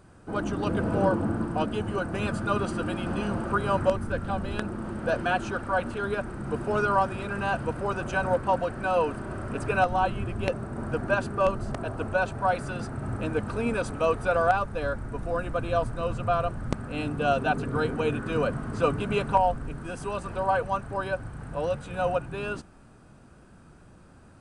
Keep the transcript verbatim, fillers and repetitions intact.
What you're looking for, I'll give you advance notice of any new pre-owned boats that come in that match your criteria before they're on the internet, before the general public knows. It's going to allow you to get the best boats at the best prices and the cleanest boats that are out there before anybody else knows about them, and uh, that's a great way to do it. So give me a call. If this wasn't the right one for you, I'll let you know what it is.